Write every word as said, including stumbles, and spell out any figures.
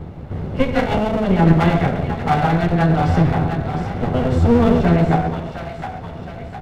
Kita ingin menyampaikan pandangan dan nasihat kepada semua syarikat